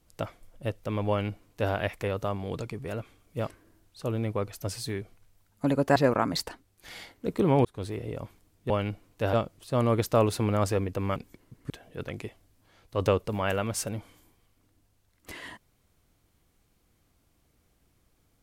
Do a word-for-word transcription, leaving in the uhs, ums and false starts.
että, että mä voin tehdä ehkä jotain muutakin vielä. Ja se oli niin kuin oikeastaan se syy. Oliko tämä seuraamista? No, kyllä mä uskon siihen, joo. Ja voin tehdä. Ja se on oikeastaan ollut sellainen asia, mitä mä jotenkin toteuttamaan elämässäni.